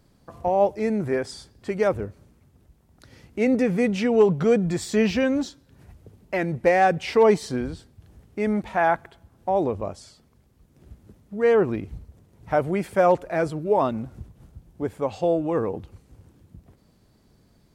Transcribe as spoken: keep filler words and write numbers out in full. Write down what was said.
all in this together. Individual good decisions and bad choices impact all of us. Rarely have we felt as one with the whole world.